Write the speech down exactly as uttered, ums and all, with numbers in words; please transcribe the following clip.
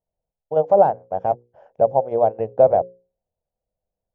เมืองฝรั่งนะครับแล้วพอมีวันหนึ่งก็แบบ